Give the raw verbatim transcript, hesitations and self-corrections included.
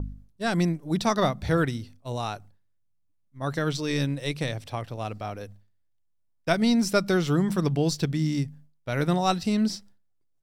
Yeah, I mean, we talk about parity a lot. Mark Eversley and A K have talked a lot about it. That means that there's room for the Bulls to be better than a lot of teams.